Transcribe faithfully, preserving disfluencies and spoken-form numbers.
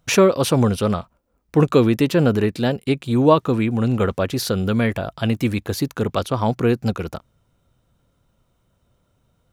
कुशळ असो म्हणचो ना, पूण कवितेच्या नदरेंतल्यान एक युवा कवी म्हणून घडपाची संद मेळटा आनी ती विकसीत करपाचो हांव प्रयत्न करतां.